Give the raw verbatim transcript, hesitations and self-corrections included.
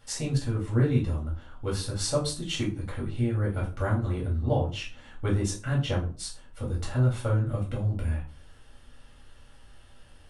seems to have really done was to substitute the coherer of Branly and Lodge with its adjuncts for the telephone of Dolbear.